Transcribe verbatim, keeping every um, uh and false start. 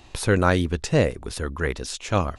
Her naivete was her greatest charm.